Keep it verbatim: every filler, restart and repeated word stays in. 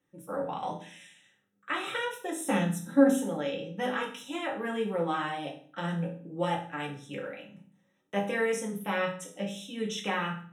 for a while. I have the sense personally that I can't really rely on what I'm hearing, that there is in fact a huge gap